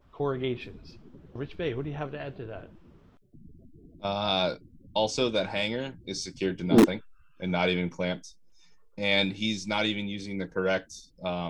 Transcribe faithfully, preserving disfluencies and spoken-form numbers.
corrugations. Rich Bay, what do you have to add to that? Uh, also, that hanger is secured to nothing and not even clamped. And he's not even using the correct um,